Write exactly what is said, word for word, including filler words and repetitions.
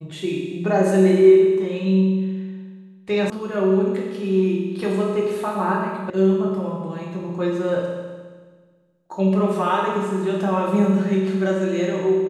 Gente, o brasileiro tem, tem a cultura única que, que eu vou ter que falar, né? Que ama tomar banho, tem uma coisa comprovada que esses dias eu tava vendo aí que o brasileiro,